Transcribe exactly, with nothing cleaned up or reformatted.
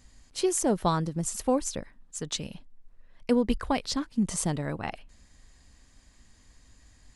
"She is so fond of Missus Forster," said she. "It will be quite shocking to send her away."